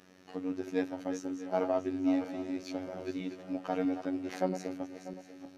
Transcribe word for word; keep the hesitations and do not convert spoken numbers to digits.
حدود ثلاثة فاصلة أربعة بالمئة في شهر أبريل مقارنة بخمسة فاصلة